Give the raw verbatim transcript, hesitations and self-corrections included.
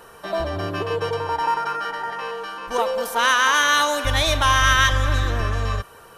พวกผู้สาวอยู่ในบ้าน